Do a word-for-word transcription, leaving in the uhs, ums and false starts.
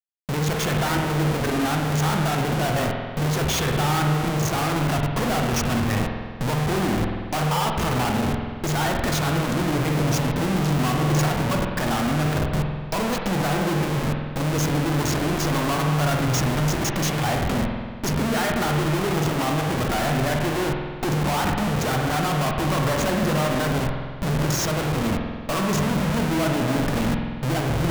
बेशक शैतान लोगों के दरमियान फसाद डाल देता है, बेशक शैतान इंसान का खुला दुश्मन है। वकुल और आप फरमा दें, इस आयत का शान नज़ूल ये है कि मुशरिकीन मुसलमानों के साथ बद कलामी न करते और उन्हें हिदायत देते हैं। उनमें से नबी मुसल्लम सल्लल्लाहु अलैहि वसल्लम से इसकी शिकायत की। इस पूरी आयत नाज़िल हुई है, मुसलमानों को बताया गया कि वो कुफ्फार की जाहिलाना बातों का वैसा ही जवाब न दें, उनके सब्र करें और उसमें दुआ दे करें।